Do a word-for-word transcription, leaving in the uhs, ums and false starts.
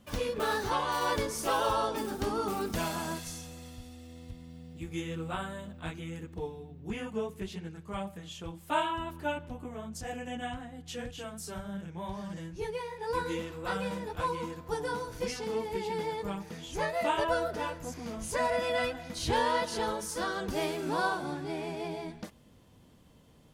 Keep my heart and soul in the boondocks. You get a line, I get a pole. We'll go fishing in the crawfish show. Five-card poker on Saturday night, church on Sunday morning. You get a line, you get a line I, get a pole. I get a pole. We'll go fishing, we'll go fishing in the crawfish show. Down at the boondocks, Saturday night, church on Sunday morning.